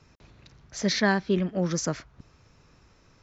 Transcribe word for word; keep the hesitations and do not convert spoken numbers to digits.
сша фильм ужасов